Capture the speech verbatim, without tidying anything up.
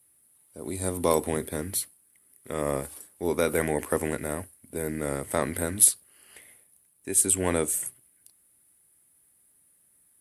that we have ballpoint pens. Uh, well, that they're more prevalent now than uh, fountain pens. This is one of